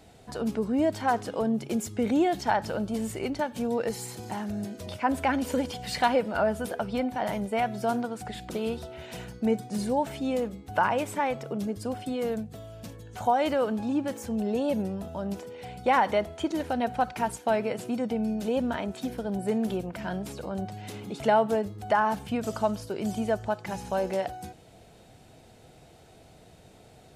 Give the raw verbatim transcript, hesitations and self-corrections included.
und berührt hat und inspiriert hat. Und dieses Interview ist, ähm, ich kann es gar nicht so richtig beschreiben, aber es ist auf jeden Fall ein sehr besonderes Gespräch mit so viel Weisheit und mit so viel Freude und Liebe zum Leben. Und ja, der Titel von der Podcast-Folge ist, wie du dem Leben einen tieferen Sinn geben kannst. Und ich glaube, dafür bekommst du in dieser Podcast-Folge